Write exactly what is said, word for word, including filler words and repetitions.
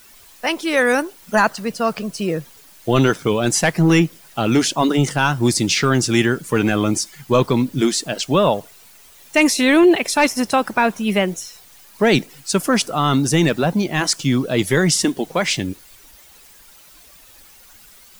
Thank you, Jeroen. Glad to be talking to you. Wonderful. And secondly, uh, Loes Andringa, who is the insurance leader for the Netherlands. Welcome, Loes, as well. Thanks, Jeroen. Excited to talk about the event. Great. So first, um, Zeynep, let me ask you a very simple question.